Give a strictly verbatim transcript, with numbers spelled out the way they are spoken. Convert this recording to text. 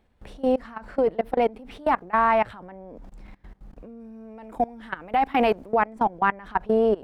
พี่คะคือ reference ที่พี่อยากได้อะค่ะมันมันคงหาไม่ได้ภายในวันสองวันนะคะพี่